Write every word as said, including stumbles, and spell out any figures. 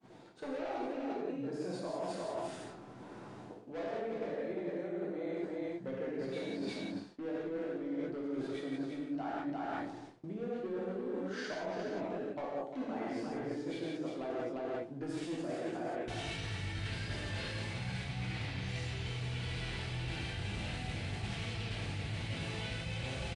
So we are in the business of whatever we have, we are able to make better decisions. We are able to make those decisions in time. time. We are able to shorten or optimize my decisions of like, like decisions like that.